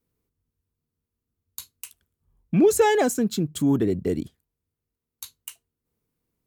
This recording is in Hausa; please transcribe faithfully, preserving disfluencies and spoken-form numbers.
Musa yana son cin tuwo da daddare.